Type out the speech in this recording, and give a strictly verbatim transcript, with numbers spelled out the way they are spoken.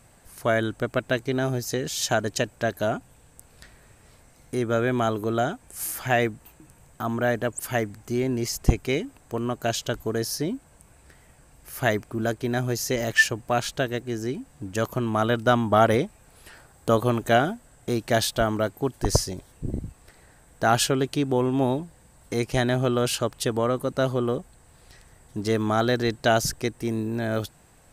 Foil পেপারটা কিনা হয়েছে সাড়ে চার টাকা। এইভাবে মালগুলা ফাইভ আমরা এটা ফাইভ দিয়ে নিচ থেকে পণ্য কাজটা করেছি। ফাইভগুলা কিনা হয়েছে একশো পাঁচ টাকা কেজি। যখন মালের দাম বাড়ে তখনকার এই কাজটা আমরা করতেছি। তা আসলে কি বলবো, এখানে হলো সবচেয়ে বড় কথা হলো যে মালের রেটটা আজকে তিন